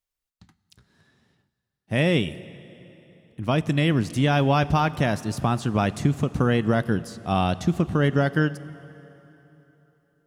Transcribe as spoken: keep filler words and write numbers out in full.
Hey, invite the neighbors. D I Y podcast is sponsored by Two Foot Parade Records. Uh, Two Foot Parade Records